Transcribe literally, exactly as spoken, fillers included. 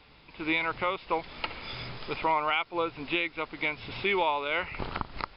to the Intercoastal. We're throwing Rapalas and jigs up against the seawall there.